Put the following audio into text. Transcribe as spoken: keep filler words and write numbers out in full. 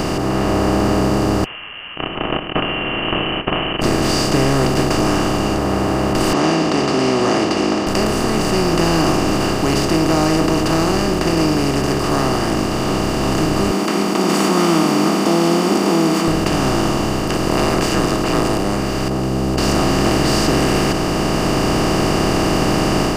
stare at the ground, frantically writing everything down, wasting valuable time pinning me to the crime. All the good people frown all over town. Oh, you're the clever one, some may say.